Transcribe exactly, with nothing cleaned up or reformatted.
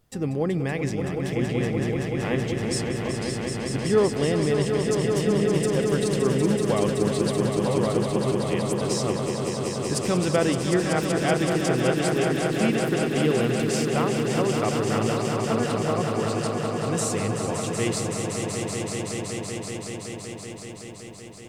To the Morning Magazine, I'm James. The Bureau of Land Management is continuing its efforts to remove wild horses from Colorado public lands this summer. This comes about a year after advocates and legislators pleaded for the B L M to stop the helicopter roundups of hundreds of wild horses in the Sand Wash Basin.